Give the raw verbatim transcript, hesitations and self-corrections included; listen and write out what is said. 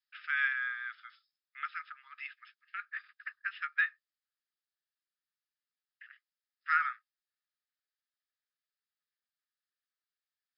في, في مثلا في المالديف مثلا صدقني. فعلا.